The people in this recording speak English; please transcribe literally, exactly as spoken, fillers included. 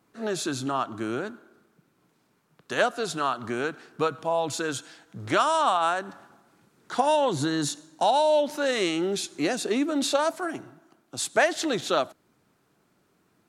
Sickness is not good. Death is not good. But Paul says, God causes all things, yes, even suffering, especially suffering,